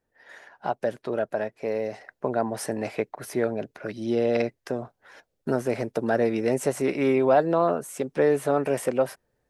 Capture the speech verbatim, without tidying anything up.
apertura para que pongamos en ejecución el proyecto, nos dejen tomar evidencias y, y igual no, siempre son recelosos